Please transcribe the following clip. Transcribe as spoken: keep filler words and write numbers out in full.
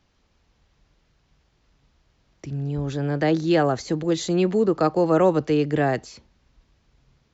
ты мне уже надоела все больше не буду какого робота играть